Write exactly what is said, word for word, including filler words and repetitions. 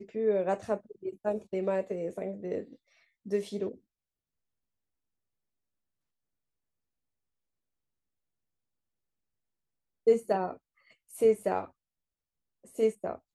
pu rattraper les cinq des maths et cinq de, de philo. C'est ça, c'est ça, c'est ça.